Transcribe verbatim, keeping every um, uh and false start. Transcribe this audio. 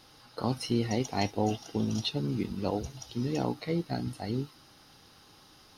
嗰次喺大埔半春園路見到有雞蛋仔